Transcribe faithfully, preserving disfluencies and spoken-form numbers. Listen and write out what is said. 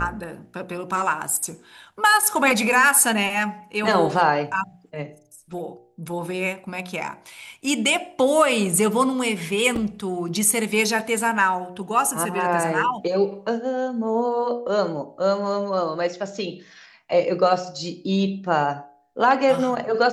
nada pa- pelo palácio. Mas como é de graça, né? Eu Não, vou, vai. É. vou, vou ver como é que é. E depois eu vou num evento de cerveja artesanal. Tu gosta de cerveja Ai, artesanal? eu amo, amo, amo, amo, amo. Mas, tipo assim, é, eu gosto de I P A. Lager não, é- eu gosto